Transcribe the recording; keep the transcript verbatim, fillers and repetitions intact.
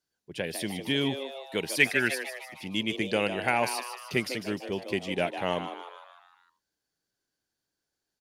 which I assume you do. Go to Sinkers. If you need anything done on your house, Kingston Group, build K G dot com.